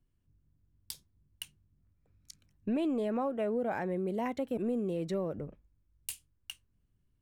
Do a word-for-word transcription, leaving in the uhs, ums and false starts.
Min ne mauɗo e wuro amin, mi laatake min ne jooɗo.